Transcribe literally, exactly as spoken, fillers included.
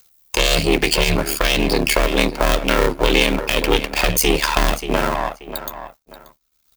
There he became a friend and travelling partner of William Edward Petty Hartnell.